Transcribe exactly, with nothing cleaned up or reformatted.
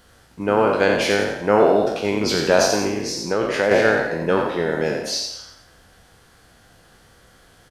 No adventure, no old kings or destinies, no treasure, and no pyramids.